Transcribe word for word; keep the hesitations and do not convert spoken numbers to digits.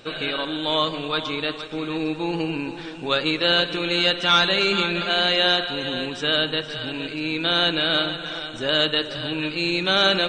ذكر الله وجلت قلوبهم وإذا تليت عليهم آياته زادتهم إيمانا زادتهم إيمانا